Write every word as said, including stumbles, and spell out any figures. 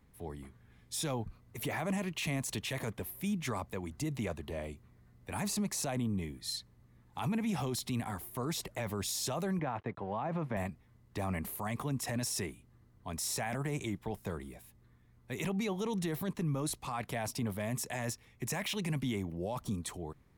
for you. So, if you haven't had a chance to check out the feed drop that we did the other day, then I have some exciting news. I'm going to be hosting our first ever Southern Gothic live event down in Franklin, Tennessee on Saturday, April thirtieth. It'll be a little different than most podcasting events, as it's actually going to be a walking tour